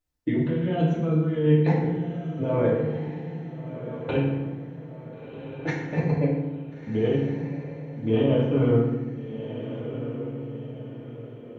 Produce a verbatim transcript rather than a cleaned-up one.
Fica pegado esse bagulho aí. Não, é. Bem, bem essa mesmo.